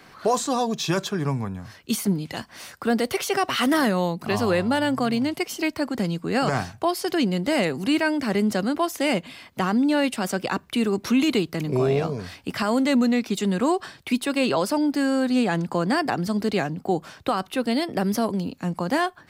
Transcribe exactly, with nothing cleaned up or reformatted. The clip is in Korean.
버스하고 지하철 이런 건요? 있습니다. 그런데 택시가 많아요. 그래서 아. 웬만한 거리는 택시를 타고 다니고요. 네. 버스도 있는데 우리랑 다른 점은 버스에 남녀의 좌석이 앞뒤로 분리되어 있다는 거예요. 오. 이 가운데 문을 기준으로 뒤쪽에 여성들이 앉거나 남성들이 앉고 또 앞쪽에는 남성이 앉거나